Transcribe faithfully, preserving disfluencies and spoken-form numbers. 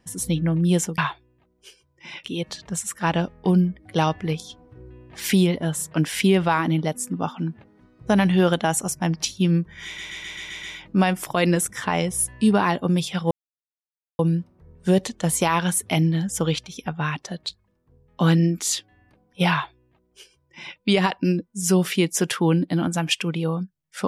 dass es nicht nur mir so geht, dass es gerade unglaublich viel ist und viel war in den letzten Wochen, sondern höre das aus meinem Team, meinem Freundeskreis, überall um mich herum, wird das Jahresende so richtig erwartet. Und ja, wir hatten so viel zu tun in unserem Studio. Für